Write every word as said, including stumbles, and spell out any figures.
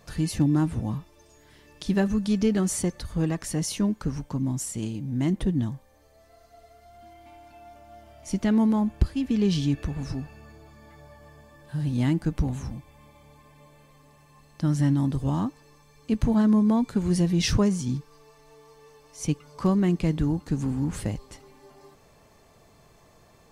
concentrez sur ma voix, qui va vous guider dans cette relaxation que vous commencez maintenant. C'est un moment privilégié pour vous, rien que pour vous, dans un endroit et pour un moment que vous avez choisi. C'est comme un cadeau que vous vous faites.